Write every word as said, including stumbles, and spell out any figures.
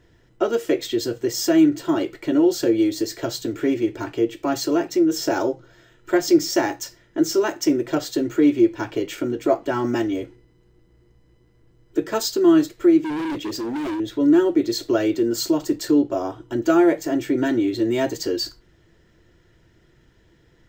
Other fixtures of this same type can also use this custom preview package by selecting the cell, pressing Set and selecting the custom preview package from the drop-down menu. The customised preview images and names will now be displayed in the slotted toolbar and direct entry menus in the editors.